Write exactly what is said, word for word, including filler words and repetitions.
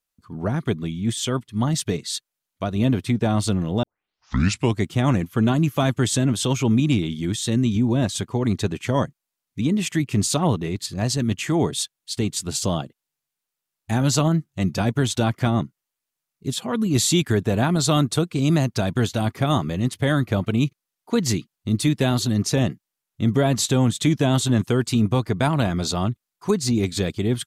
rapidly usurped MySpace. By the end of two thousand eleven, Facebook accounted for ninety-five percent of social media use in the U S, according to the chart. The industry consolidates as it matures, states the slide. Amazon and Diapers dot com. It's hardly a secret that Amazon took aim at Diapers dot com and its parent company, Quidsi, in two thousand ten. In Brad Stone's two thousand thirteen book about Amazon, Quidsi executives